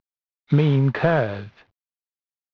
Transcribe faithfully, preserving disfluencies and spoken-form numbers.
mean curve.